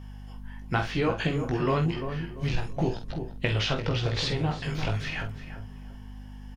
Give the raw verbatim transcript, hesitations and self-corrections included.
Nació en Boulogne-Billancourt, en los Altos del Sena, en Francia.